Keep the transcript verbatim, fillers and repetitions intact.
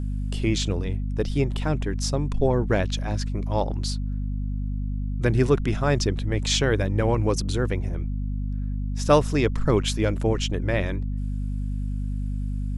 occasionally that he encountered some poor wretch asking alms. Then he looked behind him to make sure that no one was observing him, stealthily approached the unfortunate man,